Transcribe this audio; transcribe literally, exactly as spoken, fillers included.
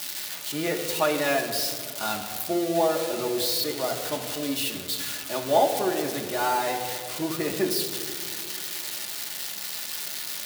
Eight tight ends on four of those six completions. And Walford is a guy who is